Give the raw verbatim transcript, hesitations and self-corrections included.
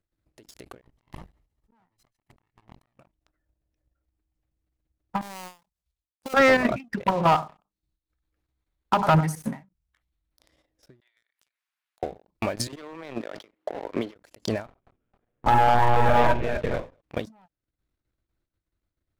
ってきてくれ。ああ、そういういいところがあったんですね。そういうこう、まあ、授業面では結構魅力的なああなんだけど、まあ、